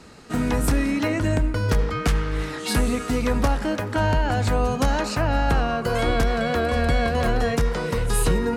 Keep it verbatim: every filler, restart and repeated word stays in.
Söyledim, жүректеген бақытқа жол ашады.